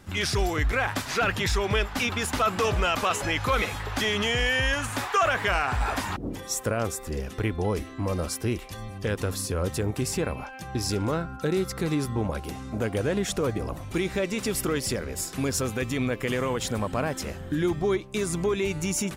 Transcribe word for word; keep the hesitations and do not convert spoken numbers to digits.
И шоу-игра, жаркий шоумен и бесподобно опасный комик Денис Дорохов. Странствие, прибой, монастырь – это все оттенки серого. Зима – редька, лист бумаги. Догадались, что о белом? Приходите в стройсервис. Мы создадим на колеровочном аппарате любой из более десяти